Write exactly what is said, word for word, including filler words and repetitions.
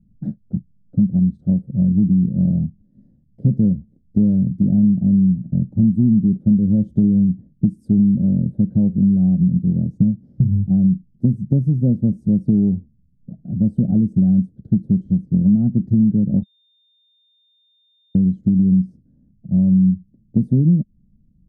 kommt man nicht drauf, äh, hier die äh, Kette, der, die ein, ein äh, Konsum geht, von der Herstellung bis zum äh, Verkauf im Laden und sowas. Ne? Mhm. Ähm, das, das ist das, was, was, so, was du alles lernst, Betriebswirtschaftslehre. Marketing gehört auch des Studiums. Ähm, deswegen